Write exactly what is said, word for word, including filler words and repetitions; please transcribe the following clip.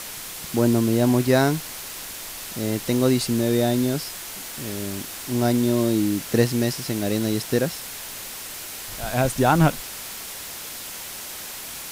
Bueno, me llamo Jan, eh, tengo diecinueve años, eh, un año y tres meses en Arena y Esteras. Er heißt Jan, hat